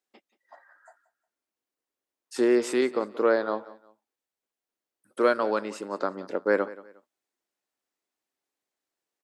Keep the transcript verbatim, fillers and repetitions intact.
Sí, sí, con Trueno. Trueno buenísimo también, trapero.